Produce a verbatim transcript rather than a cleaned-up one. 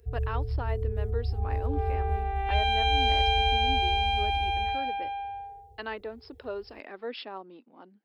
But outside the members of my own family, I have never met a human being who had even heard of it, and I don't suppose I ever shall meet one.